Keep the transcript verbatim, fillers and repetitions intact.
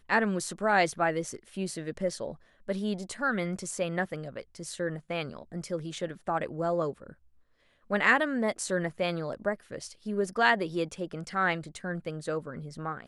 Adam was surprised by this effusive epistle, but he determined to say nothing of it to Sir Nathaniel until he should have thought it well over. When Adam met Sir Nathaniel at breakfast, he was glad that he had taken time to turn things over in his mind.